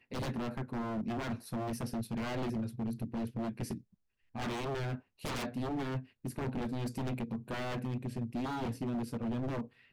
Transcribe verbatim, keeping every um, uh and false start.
Ella trabaja con, igual, son mesas sensoriales en las cuales tú puedes poner que se arena, gelatina, es como que los niños tienen que tocar, tienen que sentir y así van desarrollando